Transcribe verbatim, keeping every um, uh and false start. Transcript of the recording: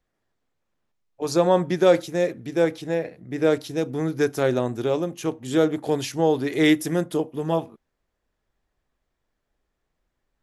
O zaman bir dahakine, bir dahakine, bir dahakine bunu detaylandıralım. Çok güzel bir konuşma oldu. Eğitimin topluma